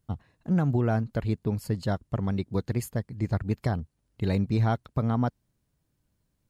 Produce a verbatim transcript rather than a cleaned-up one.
enam bulan terhitung sejak Permendikbudristek diterbitkan. Di lain pihak, pengamat